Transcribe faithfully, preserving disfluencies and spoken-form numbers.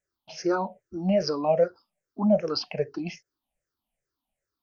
marcial n'és alhora una de les característiques.